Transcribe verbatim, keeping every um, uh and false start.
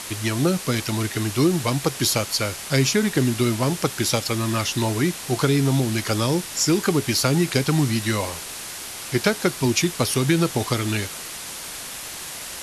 ежедневно, поэтому рекомендуем вам подписаться. А еще рекомендуем вам подписаться на наш новый украиномовный канал, ссылка в описании к этому видео. Итак, как получить пособие на похороны.